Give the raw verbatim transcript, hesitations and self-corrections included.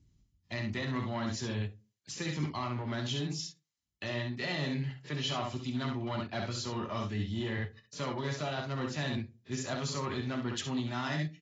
And then we're going to save some honorable mentions and then finish off with the number one episode of the year. So we're going to start at number ten. This episode is number twenty-nine,